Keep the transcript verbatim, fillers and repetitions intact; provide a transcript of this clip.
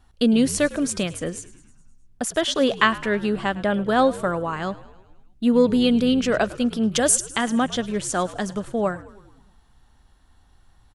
in new circumstances, especially after you have done well for a while, you will be in danger of thinking just as much of yourself as before.